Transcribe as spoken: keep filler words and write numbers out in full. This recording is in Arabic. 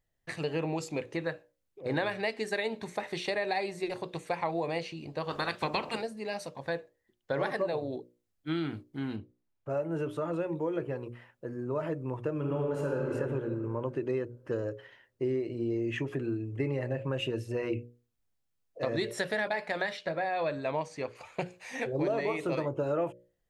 دخل غير مثمر كده. انما ايوه. هناك زارعين تفاح في الشارع، اللي عايز ياخد تفاحه وهو ماشي، انت واخد بالك؟ فبرضه الناس دي لها ثقافات. اه فالواحد طبعا. لو امم امم فانا زي بصراحه زي ما بقول لك يعني، الواحد مهتم ان هو مثلا يسافر المناطق ديت، آه، ي- يشوف الدنيا هناك ماشيه ازاي. طب دي آه، تسافرها بقى كمشتى بقى ولا مصيف؟ والله ولا ايه بص انت ما طيب؟ تعرفش.